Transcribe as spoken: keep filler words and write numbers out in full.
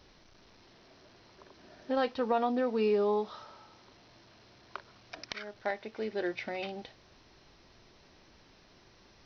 They like to run on their wheel. They're practically litter trained.